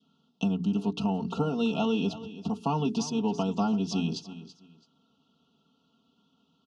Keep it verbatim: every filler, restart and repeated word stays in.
and a beautiful tone. Currently, Ellie is profoundly disabled by Lyme disease.